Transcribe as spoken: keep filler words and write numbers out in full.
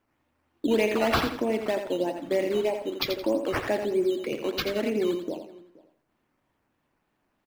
Gure klasikoetako bat berrirakurtzeko eskatu digute Etxeberri medikuak.